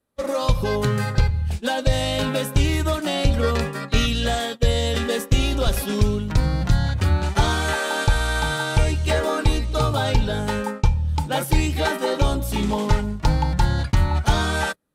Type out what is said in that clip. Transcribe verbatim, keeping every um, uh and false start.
rojo, la del vestido negro y la del vestido azul. ¡Ay, qué bonito bailan las hijas de Don Simón!